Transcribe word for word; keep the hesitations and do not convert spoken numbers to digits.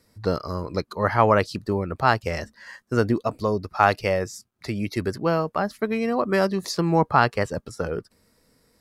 the um like or how would I keep doing the podcast? Since I do upload the podcast to YouTube as well, but I figured, you know what, maybe I'll do some more podcast episodes.